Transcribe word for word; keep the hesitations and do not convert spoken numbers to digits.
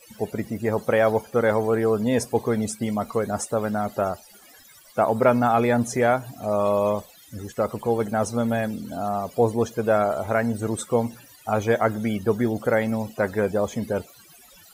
popri tých jeho prejavoch, ktoré hovoril, nie je spokojný s tým, ako je nastavená tá, tá obranná aliancia, uh, už to akokoľvek nazveme, uh, pozdĺž teda hraníc s Ruskom, a že ak by dobil Ukrajinu, tak ďalším ter-